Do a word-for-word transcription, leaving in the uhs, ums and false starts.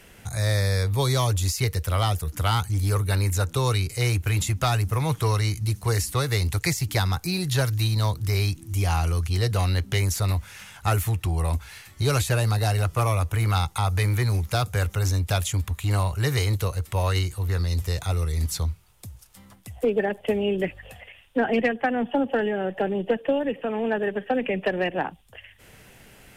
Eh, voi oggi siete tra l'altro tra gli organizzatori e i principali promotori di questo evento che si chiama Il Giardino dei Dialoghi. Le donne pensano al futuro. Io lascerei magari la parola prima a Benvenuta per presentarci un pochino l'evento e poi ovviamente a Lorenzo. Sì, grazie mille. No, in realtà non sono solo gli organizzatori, sono una delle persone che interverrà.